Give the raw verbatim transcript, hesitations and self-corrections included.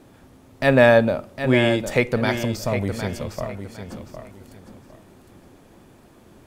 And then and we then, take the maximum sum we've seen so far.